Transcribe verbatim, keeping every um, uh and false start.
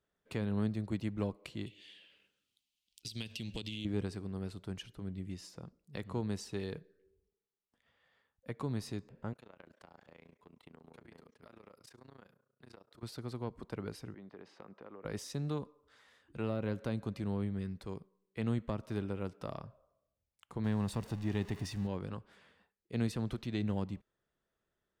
Che nel momento in cui ti blocchi smetti un po' di vivere, secondo me, sotto un certo punto di vista. È come se è come se anche la realtà è in continuo movimento. Allora, secondo me, esatto, questa cosa qua potrebbe essere più interessante. Allora, essendo la realtà in continuo movimento e noi parte della realtà, come una sorta di rete che si muove, no? E noi siamo tutti dei nodi.